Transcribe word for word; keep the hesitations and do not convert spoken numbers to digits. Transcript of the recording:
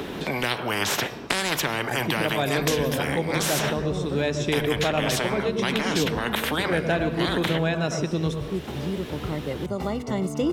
not waste any time in diving into things. Do Sudoeste do Paraná. Como a gente disse, o proprietário Guto não é nascido nos... Beautiful carpet with a lifetime stay